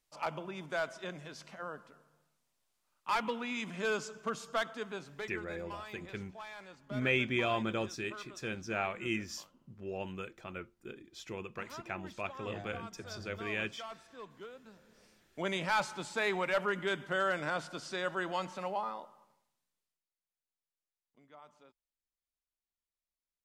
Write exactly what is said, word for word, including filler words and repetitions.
I believe that's in his character. I believe his perspective is bigger Derailed, than mine. I think, his and plan is better maybe Ahmed Odzic, it turns out, is one that kind of the straw that breaks the camel's back a little yeah. bit and tips us over the edge. When he has to say what every good parent has to say every once in a while. When God says,